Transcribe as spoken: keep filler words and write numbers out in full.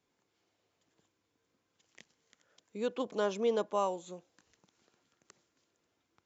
ютуб нажми на паузу